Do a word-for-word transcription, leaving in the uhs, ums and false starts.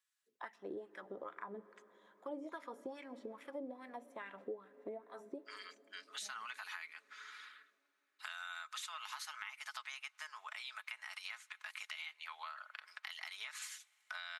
أكل إيه، طب عملت كل دي تفاصيل مش المفروض إن هو الناس يعرفوها، فاهم قصدي؟ بس أنا أقولك على حاجة، آه بص هو اللي حصل معاكي ده طبيعي جدا، وأي مكان أرياف بيبقى كده يعني. هو الأرياف آه